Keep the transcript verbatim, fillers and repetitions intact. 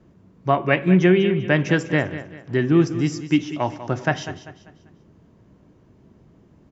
But when injury benches them, they lose this pitch of perfection.